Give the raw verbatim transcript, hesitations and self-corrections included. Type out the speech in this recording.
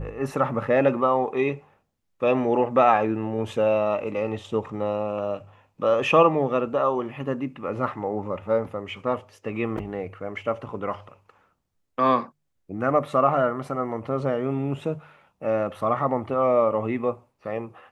اسرح بخيالك بقى وايه، فاهم، وروح بقى عيون موسى، العين السخنة، بقى شرم وغردقة والحتت دي بتبقى زحمة اوفر، فاهم، فمش هتعرف تستجم هناك، فاهم، مش هتعرف تاخد راحتك. اه. انما بصراحة يعني مثلا منطقة زي عيون موسى، آه، بصراحة منطقة رهيبة، فاهم.